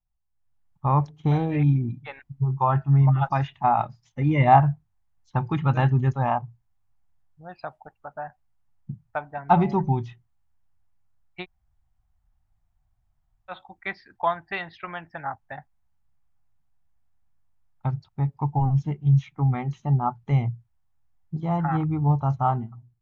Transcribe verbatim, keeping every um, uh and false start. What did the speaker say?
Okay, लेकिन you got me in the bus first half. सही है यार, सब कुछ पता है हम्म, तुझे तो यार। मुझे सब कुछ पता है, सब जानता अभी हूँ तू मैं। पूछ। ठीक है, उसको किस कौन से इंस्ट्रूमेंट से नापते हैं? अर्थक्वेक को कौन से इंस्ट्रूमेंट से नापते हैं? यार हाँ। ये भी बहुत आसान है।